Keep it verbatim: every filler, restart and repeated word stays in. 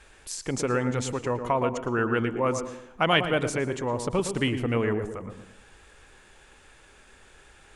Considering just what your college career really was, I might better say that you are supposed to be familiar with them.